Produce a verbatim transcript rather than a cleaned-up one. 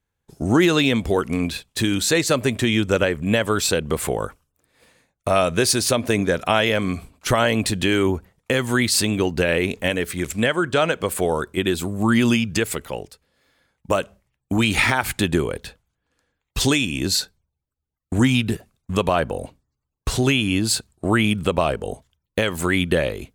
really important to say something to you that I've never said before. Uh, this is something that I am trying to do every single day. And if you've never done it before, it is really difficult. But we have to do it. Please read the Bible. Please read the Bible every day.